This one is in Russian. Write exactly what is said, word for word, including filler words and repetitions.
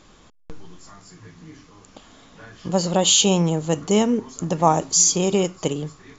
возвращение в эдем два серия три